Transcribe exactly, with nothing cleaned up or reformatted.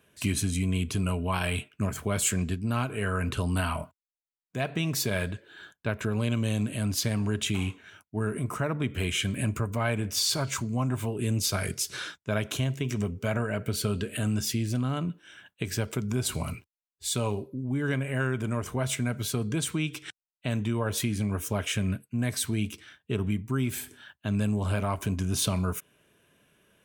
excuses you need to know why Northwestern did not air until now. That being said, Doctor Elena Min and Sam Ritchie were incredibly patient and provided such wonderful insights that I can't think of a better episode to end the season on, except for this one. So we're going to air the Northwestern episode this week and do our season reflection next week. It'll be brief, and then we'll head off into the summer.